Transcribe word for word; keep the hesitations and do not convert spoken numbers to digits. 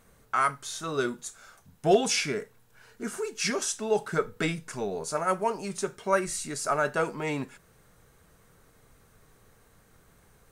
absolute bullshit. If we just look at Beatles, and I want you to place your, and I don't mean